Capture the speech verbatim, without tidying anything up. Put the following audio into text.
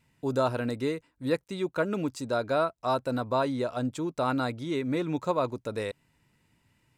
ಉದಾಹರಣೆಗೆ, ವ್ಯಕ್ತಿಯು ಕಣ್ಣು ಮುಚ್ಚಿದಾಗ, ಆತನ ಬಾಯಿಯ ಅಂಚು ತಾನಾಗಿಯೇ ಮೇಲ್ಮುಖವಾಗುತ್ತದೆ.